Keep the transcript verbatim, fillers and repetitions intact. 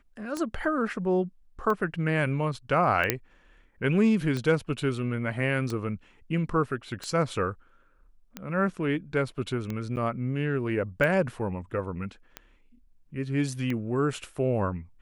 as a perishable, perfect man must die, and leave his despotism in the hands of an imperfect successor, an earthly despotism is not merely a bad form of government, it is the worst form